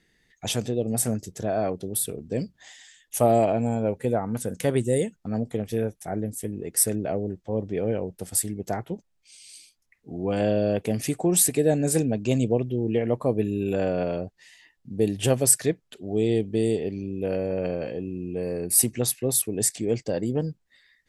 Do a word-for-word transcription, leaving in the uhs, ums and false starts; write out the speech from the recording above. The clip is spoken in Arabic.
عشان تقدر مثلا تترقى او تبص لقدام. فانا لو كده عامه كبدايه انا ممكن ابتدي اتعلم في الاكسل او الباور بي اي او التفاصيل بتاعته. وكان في كورس كده نازل مجاني برضو ليه علاقه بال بالجافا سكريبت وبالسي بلس بلس والاس كيو ال تقريبا.